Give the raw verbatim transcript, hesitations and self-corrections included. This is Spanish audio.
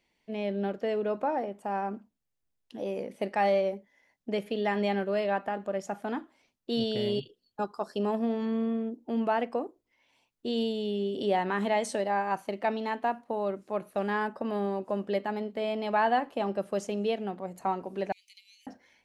en el norte de Europa, está eh, cerca de, de Finlandia, Noruega, tal, por esa zona. Ok. Y nos cogimos un, un barco y, y además era eso, era hacer caminatas por, por zonas como completamente nevadas, que aunque fuese invierno, pues estaban completamente